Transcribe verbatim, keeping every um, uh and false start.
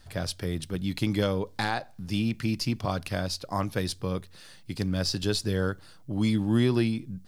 podcast page, but you can go at the P T Podcast on Facebook. You can message us there. We really